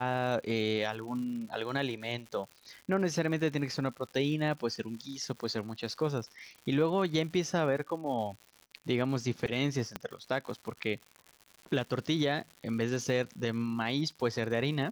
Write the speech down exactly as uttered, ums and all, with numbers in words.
eh, algún, algún alimento. No necesariamente tiene que ser una proteína, puede ser un guiso, puede ser muchas cosas. Y luego ya empieza a haber como, digamos, diferencias entre los tacos, porque la tortilla, en vez de ser de maíz, puede ser de harina.